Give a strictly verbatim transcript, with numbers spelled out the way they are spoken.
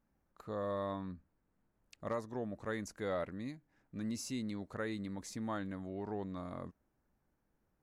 к разгрому украинской армии, нанесению Украине максимального урона